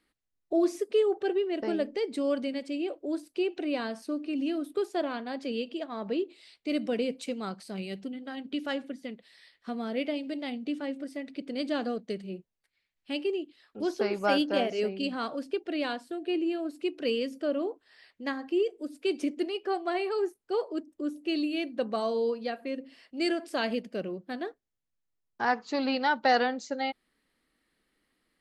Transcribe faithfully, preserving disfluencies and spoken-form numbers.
उसके ऊपर भी मेरे को लगता है जोर देना चाहिए, उसके प्रयासों के लिए उसको सराहना चाहिए कि हाँ भाई तेरे बड़े अच्छे मार्क्स आए हैं, तूने नाइन्टी फाइव परसेंट। हमारे टाइम पे नाइन्टी फाइव परसेंट कितने ज्यादा होते थे, है कि नहीं? वो तुम सही सही कह रहे हो कि हाँ उसके प्रयासों के लिए उसकी प्रेज करो, ना कि उसके जितने कमाए हो उसको उ, उसके लिए दबाओ या फिर निरुत्साहित करो, है ना? एक्चुअली ना पेरेंट्स ने